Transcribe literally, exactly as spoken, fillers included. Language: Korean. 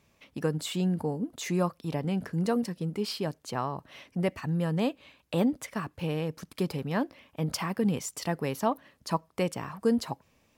이건 주인공, 주역이라는 긍정적인 뜻이었죠. 근데 반면에 ant가 앞에 붙게 되면 antagonist라고 해서 적대자 혹은 적